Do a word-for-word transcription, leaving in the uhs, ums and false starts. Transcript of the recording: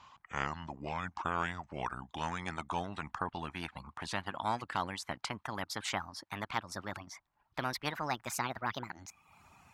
And the wide prairie of water, glowing in the gold and purple of evening, presented all the colors that tint the lips of shells and the petals of lilies. The most beautiful lake this side of the Rocky Mountains.